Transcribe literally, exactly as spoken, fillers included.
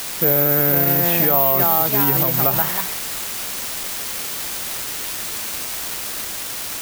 真需要持之以恒吧。